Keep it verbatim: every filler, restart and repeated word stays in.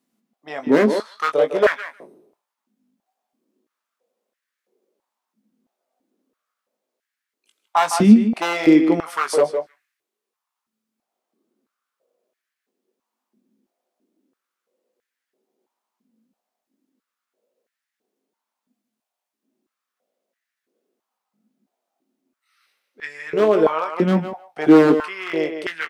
Bien, ¿vos? ¿Todo tranquilo? Ah, sí, ¿qué, cómo fue eso? Eh, no, la verdad que no. Pero, ¿qué, qué es lo